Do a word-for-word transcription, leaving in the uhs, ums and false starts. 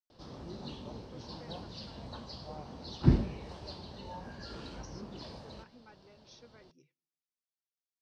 Marie-Madeleine Chevalier.